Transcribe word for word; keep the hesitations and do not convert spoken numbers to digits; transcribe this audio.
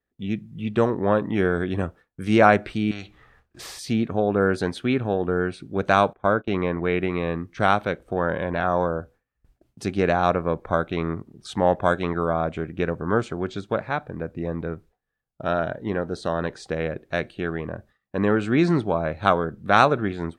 You you don't want your, you know, V I P seat holders and suite holders without parking and waiting in traffic for an hour to get out of a parking small parking garage or to get over Mercer, which is what happened at the end of uh, you know, the Sonic stay at, at Key Arena. And there was reasons why, Howard, valid reasons